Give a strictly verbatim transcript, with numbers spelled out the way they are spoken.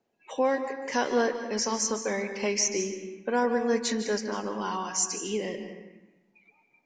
Pork cutlet is also very tasty, but our religion does not allow us to eat it.